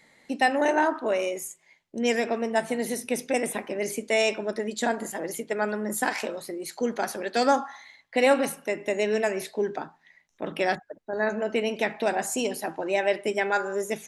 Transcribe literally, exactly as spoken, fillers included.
cita nueva, pues mi recomendación es que esperes a que ver si te, como te he dicho antes, a ver si te manda un mensaje o se disculpa. Sobre todo, creo que te, te debe una disculpa, porque las personas no tienen que actuar así. O sea, podía haberte llamado desde